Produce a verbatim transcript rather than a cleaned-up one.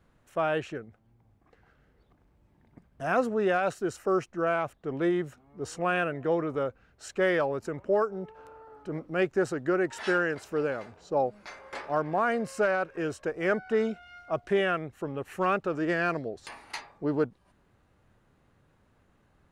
fashion. As we ask this first draft to leave the slant and go to the scale, it's important to make this a good experience for them. So our mindset is to empty a pin from the front of the animals. We would